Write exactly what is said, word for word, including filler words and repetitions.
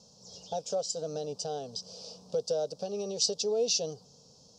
I've trusted them many times. But uh, depending on your situation,